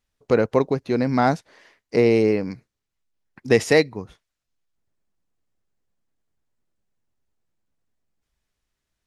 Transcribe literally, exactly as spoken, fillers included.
pero es por cuestiones más em, de sesgos.